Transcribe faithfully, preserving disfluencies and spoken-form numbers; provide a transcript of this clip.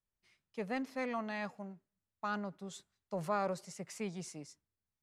και δεν θέλω να έχουν πάνω τους το βάρος της εξήγησης.